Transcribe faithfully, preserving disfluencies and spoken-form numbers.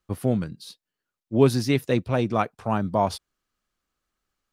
performance was as if they played like prime Barcelona.